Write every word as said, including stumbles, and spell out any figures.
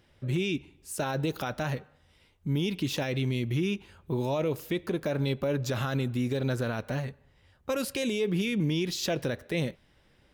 بھی صادق آتا ہے۔ میر کی شاعری میں بھی غور و فکر کرنے پر جہان دیگر نظر آتا ہے، پر اس کے لیے بھی میر شرط رکھتے ہیں